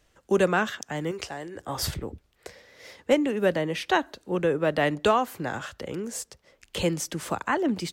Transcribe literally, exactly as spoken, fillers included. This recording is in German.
oder mach einen kleinen Ausflug. Wenn du über deine Stadt oder über dein Dorf nachdenkst, kennst du vor allem die